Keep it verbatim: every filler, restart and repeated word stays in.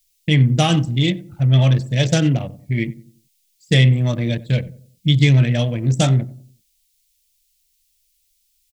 並唔單止係咪我哋捨身流血赦免我哋嘅罪，以致我哋有永生嘅。